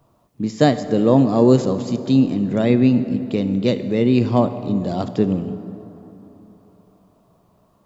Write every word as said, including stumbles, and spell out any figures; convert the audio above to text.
Besides the long hours of sitting and driving, it can get very hot in the afternoon.